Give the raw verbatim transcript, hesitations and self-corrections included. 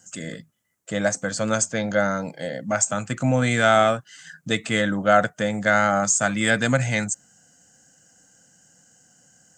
que, que las personas tengan eh, bastante comodidad, de que el lugar tenga salidas de emergencia